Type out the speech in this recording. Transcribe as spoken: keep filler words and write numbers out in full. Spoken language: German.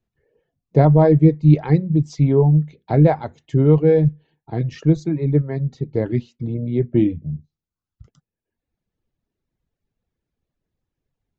Dabei wird die Einbeziehung aller Akteure ein Schlüsselelement der Richtlinie bilden.